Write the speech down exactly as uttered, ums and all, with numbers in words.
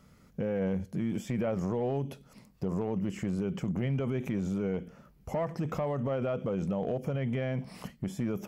Uh, you see that road, the road which is uh, to Grindavik is uh, partly covered by that, but is now open again. You see the